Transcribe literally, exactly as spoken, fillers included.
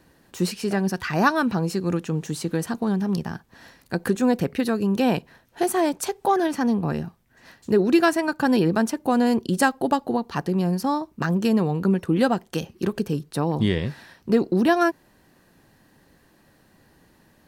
주식시장에서 다양한 방식으로 좀 주식을 사고는 합니다. 그러니까 그중에 대표적인 게 회사의 채권을 사는 거예요. 근데 우리가 생각하는 일반 채권은 이자 꼬박꼬박 받으면서 만기에는 원금을 돌려받게 이렇게 돼 있죠. 예. 근데 우량한